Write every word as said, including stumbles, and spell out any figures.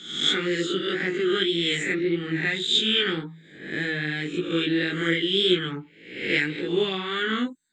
Sono delle sottocategorie sempre di montalcino, eh, tipo il morellino, che è anche buono,